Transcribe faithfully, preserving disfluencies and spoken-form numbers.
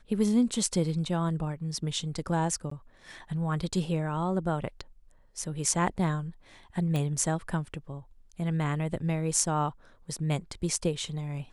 He was interested in John Barton's mission to Glasgow and wanted to hear all about it, so he sat down and made himself comfortable in a manner that Mary saw was meant to be stationary.